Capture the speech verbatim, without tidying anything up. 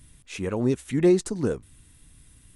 She had only a few days to live.